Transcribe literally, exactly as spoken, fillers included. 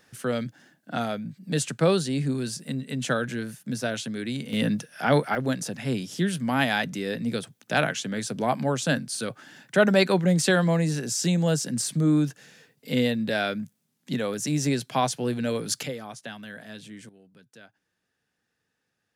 from um, Mister Posey, who was in, in charge of Miss Ashley Moody. And I, I went and said, hey, here's my idea. And he goes, that actually makes a lot more sense. So I tried to make opening ceremonies as seamless and smooth and, um, you know, as easy as possible, even though it was chaos down there as usual. But uh,